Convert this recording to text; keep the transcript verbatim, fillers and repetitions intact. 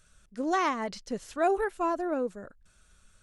glad to throw her father over.